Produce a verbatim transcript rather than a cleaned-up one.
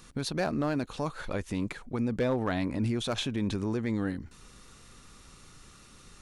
It was about nine o'clock, I think, when the bell rang and he was ushered into the living room.